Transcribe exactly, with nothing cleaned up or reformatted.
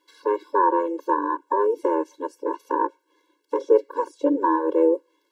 lle chwarae'n dda oedd e wythnos diwethaf, felly'r cwestiwn mawr yw,